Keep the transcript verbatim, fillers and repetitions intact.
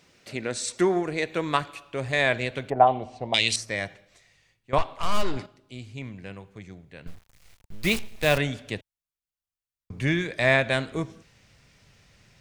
till storhet och makt och härlighet och glans och majestät. Ja, allt i himlen och på jorden. Ditt är riket. Du är den upp